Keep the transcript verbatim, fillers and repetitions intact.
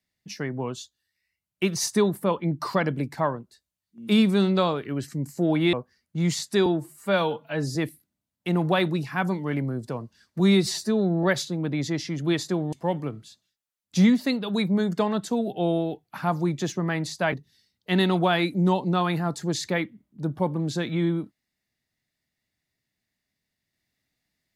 was, it still felt incredibly current. Mm. Even though it was from four years ago, you still felt as if, in a way, we haven't really moved on. We are still wrestling with these issues. We are still problems. Do you think that we've moved on at all, or have we just remained stagnant and, in a way, not knowing how to escape the problems that you...